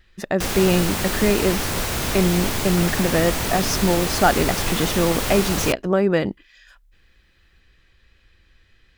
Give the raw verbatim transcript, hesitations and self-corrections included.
of being a creative in in kind of a, a small, slightly less traditional agency at the moment.